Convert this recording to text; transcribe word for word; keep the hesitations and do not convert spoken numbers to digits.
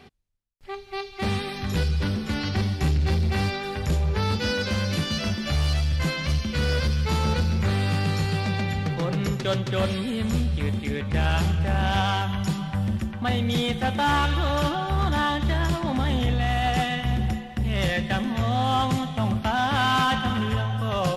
คนจนจนยิ้มจืดจืดจางจางไม่มีสตางค์โอ้นางเจ้าไม่แลแค่จำมองต้องตาจำเลืองก็